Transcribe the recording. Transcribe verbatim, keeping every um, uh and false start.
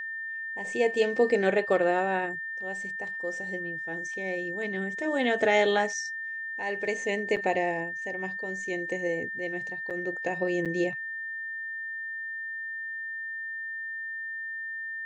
Hacía tiempo que no recordaba todas estas cosas de mi infancia y bueno, está bueno traerlas al presente para ser más conscientes de, de nuestras conductas hoy en día.